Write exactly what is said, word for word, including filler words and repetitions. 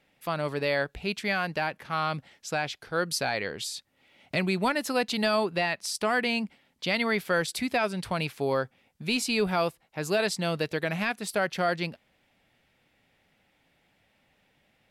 fun over there, patreon.com slash curbsiders. And we wanted to let you know that starting January first, twenty twenty-four, V C U Health has let us know that they're going to have to start charging